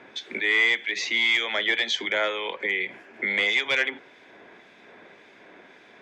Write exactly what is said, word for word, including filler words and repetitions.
de presidio mayor en su grado eh, medio para el